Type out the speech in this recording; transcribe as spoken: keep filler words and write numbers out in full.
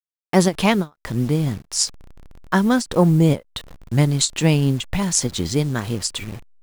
as I cannot condense, I must omit many strange passages in my history,